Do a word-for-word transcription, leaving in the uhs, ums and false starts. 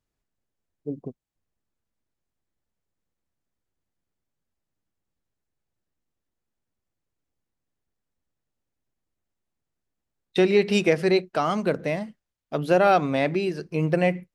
बिल्कुल। चलिए ठीक है, फिर एक काम करते हैं। अब जरा मैं भी इंटरनेट